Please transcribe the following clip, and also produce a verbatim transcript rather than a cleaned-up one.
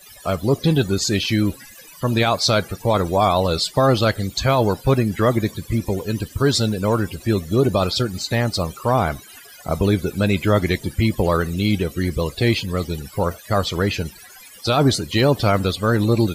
I've looked into this issue from the outside for quite a while. As far as I can tell, we're putting drug-addicted people into prison in order to feel good about a certain stance on crime. I believe that many drug-addicted people are in need of rehabilitation rather than incarceration. It's obvious that jail time does very little to